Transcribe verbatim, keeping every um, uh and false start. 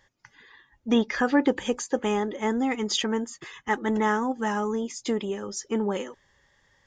The cover depicts the band and their instruments at Monnow Valley Studios in Wales.